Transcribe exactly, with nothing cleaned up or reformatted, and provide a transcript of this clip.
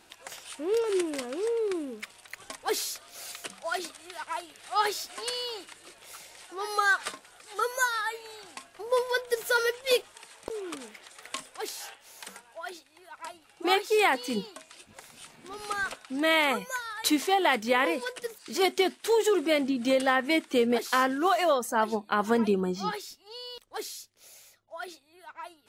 Oish, oish, oish, mama, mama, mama tersama big. Oish, oish, mais qui a-t-il? Maman, mais tu fais la diarrhée. Je t'ai toujours bien dit de laver tes mains à l'eau et au savon avant de manger.